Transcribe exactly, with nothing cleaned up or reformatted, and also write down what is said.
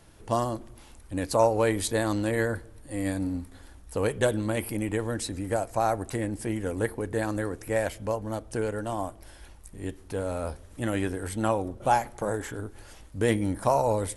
pump, and it's always down there, and so it doesn't make any difference if you got five or ten feet of liquid down there with gas bubbling up through it or not. It, uh, you know, there's no back pressure being caused